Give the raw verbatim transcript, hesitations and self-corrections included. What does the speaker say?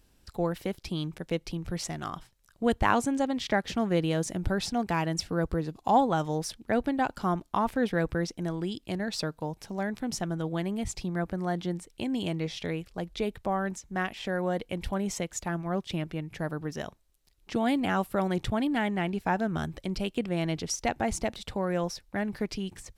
Score fifteen for fifteen percent off. With thousands of instructional videos and personal guidance for ropers of all levels, ropin dot com offers ropers an elite inner circle to learn from some of the winningest team roping legends in the industry like Jake Barnes, Matt Sherwood, and twenty-six time world champion Trevor Brazile. Join now for only twenty-nine ninety-five a month and take advantage of step-by-step tutorials, run critiques,